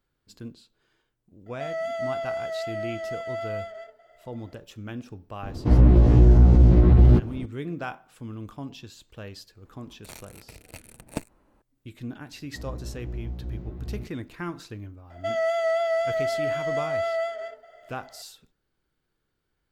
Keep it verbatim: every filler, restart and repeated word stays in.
instance, where might that actually lead to other far more detrimental biases that you may have? And when you bring that from an unconscious place to a conscious place, you can actually start to say to people, particularly in a counselling environment, okay, so you have a bias. That's